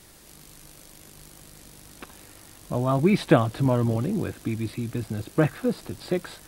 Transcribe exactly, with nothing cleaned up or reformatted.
Well, while we start tomorrow morning with B B C Business Breakfast at six,